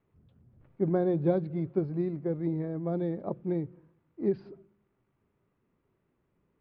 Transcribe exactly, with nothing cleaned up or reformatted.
कि मैंने जज की तजलील करनी है, मैंने अपने इस